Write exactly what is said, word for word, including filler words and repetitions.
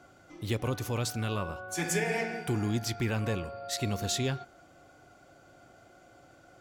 Για πρώτη φορά στην Ελλάδα. Τσετζέ! Του Λουίτζι Πιραντέλο. Σκηνοθεσία